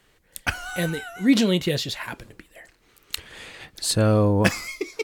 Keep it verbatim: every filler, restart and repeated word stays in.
And the regional E T S just happened to be there. So